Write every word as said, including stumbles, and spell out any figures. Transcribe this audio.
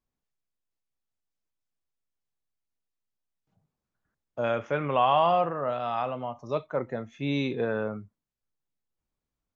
آه، فيلم العار، آه، على ما اتذكر كان فيه آه،